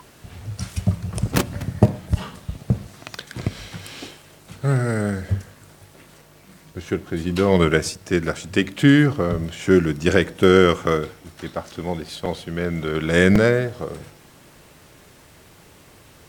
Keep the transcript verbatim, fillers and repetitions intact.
Euh, Monsieur le Président de la Cité de l'Architecture, euh, Monsieur le Directeur euh, du département des sciences humaines de l'A N R, euh,